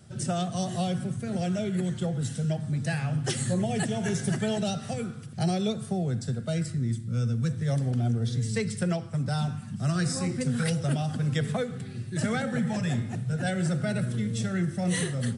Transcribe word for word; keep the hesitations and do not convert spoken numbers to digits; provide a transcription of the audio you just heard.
But, uh, I, I fulfil. I know your job is to knock me down, but my job is to build up hope. And I look forward to debating these further with the honourable member as she seeks to knock them down, and I seek to build them up and give hope to everybody that there is a better future in front of them.